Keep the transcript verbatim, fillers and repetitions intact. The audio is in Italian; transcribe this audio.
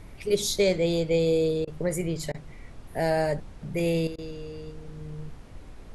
cliché, dei, dei- come si dice? Eh, dei,